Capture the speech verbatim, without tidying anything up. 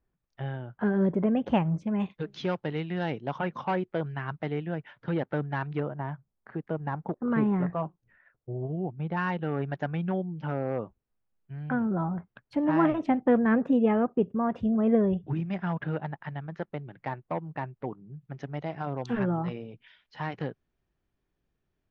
เออเออจะได้ไม่แข็งใช่ไหมเธอเคี่ยวไปเรื่อยๆแล้วค่อยๆเติมน้ำไปเรื่อยๆเธออย่าเติมน้ำเยอะนะคือเติมน้ำคทำไมอ่ะลุกๆแล้วก็โอ้ไม่ได้เลยมันจะไม่นุ่มเธออืมอ้าวเหรอฉันนึใช่ กว่าให้ฉันเติมน้ำทีเดียวแล้วปิดหม้อทิ้งไว้เลยอุ้ยไม่เอาเธออันอันนั้นมันจะเป็นเหมือนการต้มการตุ๋นมันจะไม่ได้อารมณ์อ้าวเหรอฮังเลใช่เธอ